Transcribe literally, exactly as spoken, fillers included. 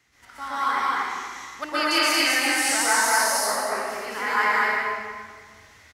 When we do